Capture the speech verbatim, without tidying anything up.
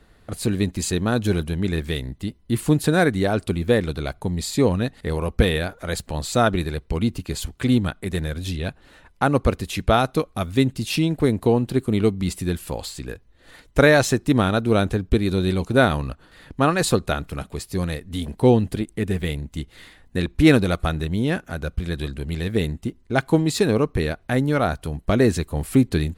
Verso il ventisei maggio del duemilaventi, i funzionari di alto livello della Commissione europea, responsabili delle politiche su clima ed energia, hanno partecipato a venticinque incontri con i lobbisti del fossile, tre a settimana durante il periodo dei lockdown. Ma non è soltanto una questione di incontri ed eventi. Nel pieno della pandemia, ad aprile del duemilaventi, la Commissione europea ha ignorato un palese conflitto di